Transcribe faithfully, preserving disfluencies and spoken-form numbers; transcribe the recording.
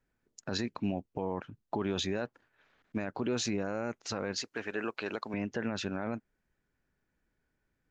así como por curiosidad. Me da curiosidad saber si prefieres lo que es la comida internacional